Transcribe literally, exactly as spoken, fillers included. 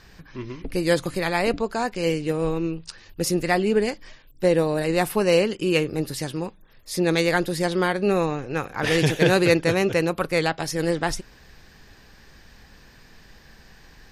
uh-huh. que yo escogiera la época, que yo me sintiera libre, pero la idea fue de él y me entusiasmó. Si no me llega a entusiasmar, no, no habría dicho que no, evidentemente, ¿no? Porque la pasión es básica.